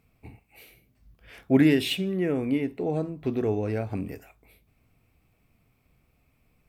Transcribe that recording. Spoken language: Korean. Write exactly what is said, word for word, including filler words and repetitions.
우리의 심령이 또한 부드러워야 합니다.